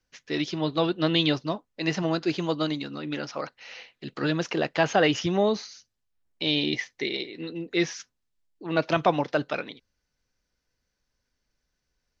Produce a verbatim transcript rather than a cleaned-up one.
este, dijimos, no, no niños, ¿no? En ese momento dijimos, no niños, ¿no? Y miras ahora. El problema es que la casa la hicimos, este, n- es una trampa mortal para niños.